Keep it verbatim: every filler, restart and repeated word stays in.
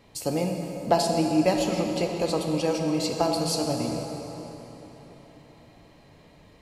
L'Ajuntament va cedir diversos objectes als museus municipals de Sabadell.